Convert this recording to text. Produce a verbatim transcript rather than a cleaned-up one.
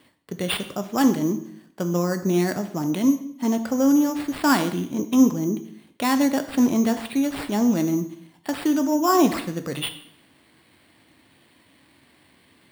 the Bishop of London, the Lord Mayor of London, and a colonial society in England gathered up some industrious young women as suitable wives for the British